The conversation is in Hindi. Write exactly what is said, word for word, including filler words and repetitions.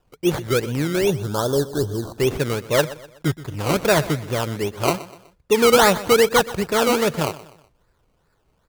इस गर्मी में हिमालय के हिल स्टेशनों पर इतना ट्रैफिक जाम देखा तो मेरे आश्चर्य का ठिकाना न था।